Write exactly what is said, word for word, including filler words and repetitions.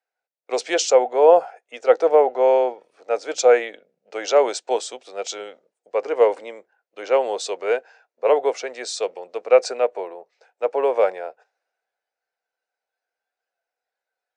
rozpieszczał go i traktował go w nadzwyczaj dojrzały sposób, to znaczy upatrywał w nim dojrzałą osobę, brał go wszędzie z sobą, do pracy na polu, na polowania.